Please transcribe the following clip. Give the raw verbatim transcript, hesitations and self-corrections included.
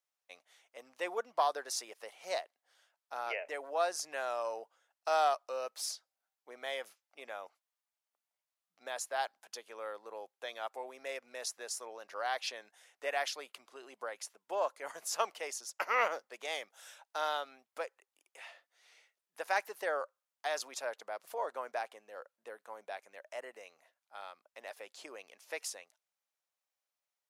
and they wouldn't bother to see if it hit. Uh, yeah. There was no, uh, oops, we may have, you know, messed that particular little thing up, or we may have missed this little interaction that actually completely breaks the book, or in some cases, the game. Um, but the fact that they're, as we talked about before, going back in their, they're going back in their editing um, and FAQing and fixing